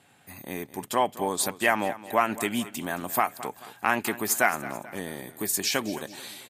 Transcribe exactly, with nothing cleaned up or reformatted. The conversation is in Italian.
E purtroppo sappiamo quante vittime hanno fatto anche quest'anno eh, queste sciagure,